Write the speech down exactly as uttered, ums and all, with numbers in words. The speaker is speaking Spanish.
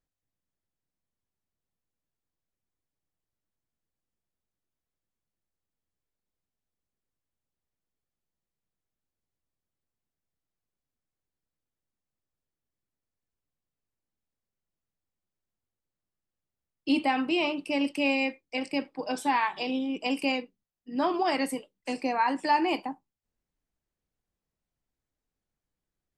Y también que el que, el que, pu- o sea, el, el que no muere, sino el que va al planeta,